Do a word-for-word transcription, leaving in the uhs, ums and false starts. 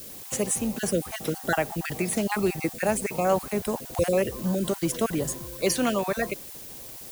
ser simples objetos para convertirse en algo, y detrás de cada objeto puede haber un montón de historias. Es una novela que